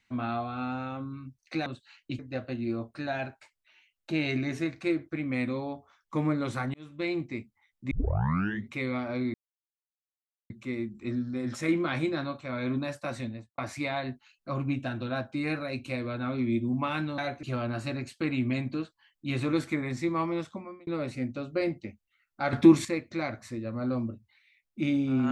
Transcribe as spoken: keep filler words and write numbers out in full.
llamaba mm, Klaus y de apellido Clark, que él es el que primero, como en los años veinte, que, va- que él, él se imagina, ¿no? Que va a haber una estación espacial orbitando la Tierra y que van a vivir humanos, que van a hacer experimentos, y eso lo escriben sí más o menos como en mil novecientos veinte. Arthur C. Clarke se llama el hombre. Y